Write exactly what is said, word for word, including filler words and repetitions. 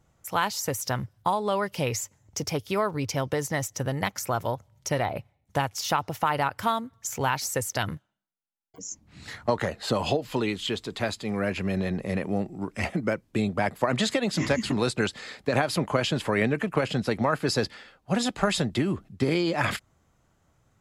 slash system, all lowercase, to take your retail business to the next level today. That's shopify.com slash system. Okay, so hopefully it's just a testing regimen and, and it won't end up being back for. I'm just getting some texts from listeners that have some questions for you, and they're good questions. Like Marfa says, what does a person do day after